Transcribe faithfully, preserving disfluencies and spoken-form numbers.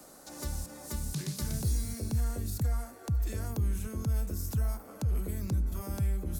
Прекрати меня искать, я выжил этот страх, и на твоих устах